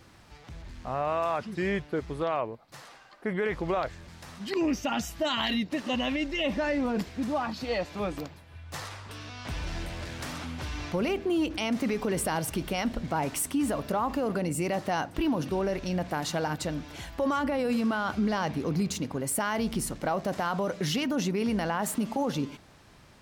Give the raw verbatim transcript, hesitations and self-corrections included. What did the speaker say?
A, Tito je pozabo. Kako bi rekel Blaž? Džusa stari, tako da vidi, kaj vrt, dva šest voza. Poletni M T B kolesarski kemp Bike Ski za otroke organizirata Primož Doler in Nataša Lačen. Pomagajo jima mladi, odlični kolesarji, ki so prav ta tabor že doživeli na lastni koži